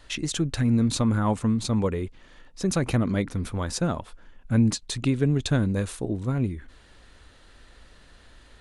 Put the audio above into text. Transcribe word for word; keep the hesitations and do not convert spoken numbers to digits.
is to obtain them somehow from somebody, since I cannot make them for myself, and to give in return their full value.